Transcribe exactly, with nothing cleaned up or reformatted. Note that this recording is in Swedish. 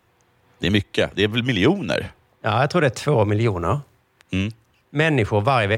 Det är mycket. Det är väl miljoner? Ja, jag tror det är två miljoner. Mm. Människor varje